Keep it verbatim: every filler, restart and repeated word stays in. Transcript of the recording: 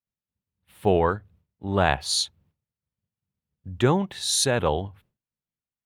for less. Don't settle